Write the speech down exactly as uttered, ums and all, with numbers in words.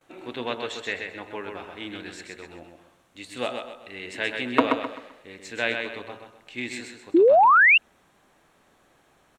言葉として残ればいいのですけども、実は、えー、最近では、えー、辛いことと傷つくことが